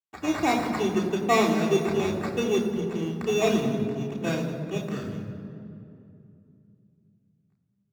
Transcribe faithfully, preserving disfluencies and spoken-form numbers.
This has to do with the bond that it creates ability to the elements of the different.